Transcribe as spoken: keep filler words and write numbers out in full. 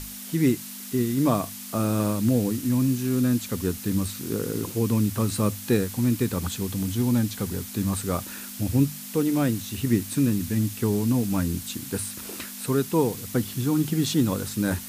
日々、えー、今あもうよんじゅうねん近くやっています、えー、報道に携わってコメンテーターの仕事もじゅうごねん近くやっていますが、もう本当に毎日日々常に勉強の毎日です。それとやっぱり非常に厳しいのはですね、